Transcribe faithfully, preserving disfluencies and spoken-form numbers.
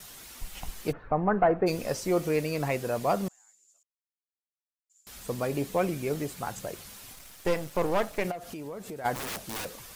If someone typing S E O training in Hyderabad, so by default you give this match type. Then for what kind of keywords you add this here.